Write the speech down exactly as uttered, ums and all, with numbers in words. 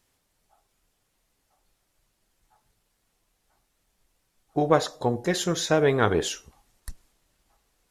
Uvas con queso saben a beso.